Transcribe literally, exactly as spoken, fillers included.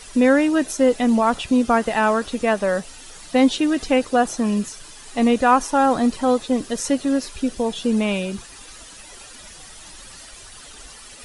Mary would sit and watch me by the hour together. Then she would take lessons, and a docile, intelligent, assiduous pupil she made.